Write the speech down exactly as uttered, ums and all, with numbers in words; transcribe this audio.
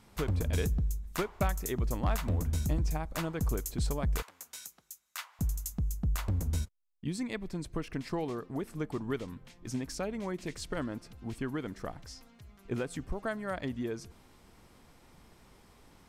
Flip to edit, flip back to Ableton Live mode, and tap another clip to select it. Using Ableton's push controller with Liquid Rhythm is an exciting way to experiment with your rhythm tracks. It lets you program your ideas